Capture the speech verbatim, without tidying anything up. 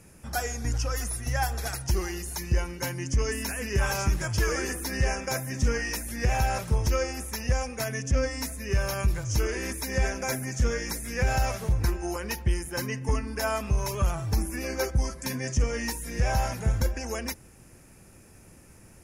Ai ni choice yanga, choice yanga ni choice yanga, choice yanga si choice yako, choice yanga ni choice yanga, choice yanga si choice yako. Nangu wanipeza nikonda moa, uziwe kuti ni choice yanga, baby wani